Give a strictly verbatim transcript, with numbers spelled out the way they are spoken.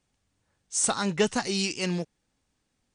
Saan gata iyo in